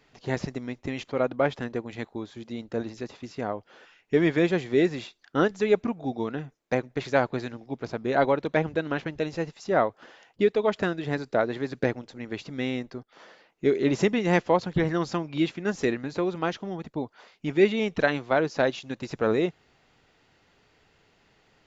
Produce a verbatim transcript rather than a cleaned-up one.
que recentemente tenho explorado bastante alguns recursos de inteligência artificial. Eu me vejo às vezes, antes eu ia para o Google, né? Pergun- Pesquisava coisa no Google para saber, agora eu estou perguntando mais para a inteligência artificial. E eu estou gostando dos resultados. Às vezes eu pergunto sobre investimento. Eu- eles sempre reforçam que eles não são guias financeiros, mas eu só uso mais como, tipo, em vez de entrar em vários sites de notícia para ler,